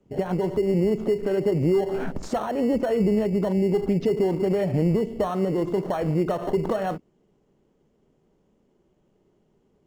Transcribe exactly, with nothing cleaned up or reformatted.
क्या दोस्तों ये न्यूज किस तरह से जियो सारी की सारी दुनिया की कंपनी को पीछे छोड़ते हुए हिंदुस्तान में दोस्तों फाइव जी का खुद का